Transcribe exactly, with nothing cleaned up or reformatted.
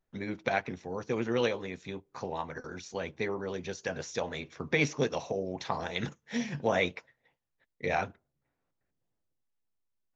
moved back and forth. It was really only a few kilometers. Like they were really just at a stalemate for basically the whole time. Like, yeah.